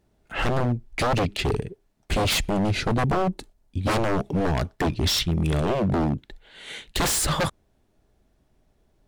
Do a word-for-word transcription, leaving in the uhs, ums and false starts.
همون جوری که پیش بینی شده بود یه نوع ماده شیمیایی بود که ساخت